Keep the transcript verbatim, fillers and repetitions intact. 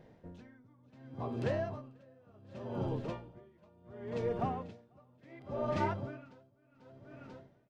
I'll never live, so don't be afraid of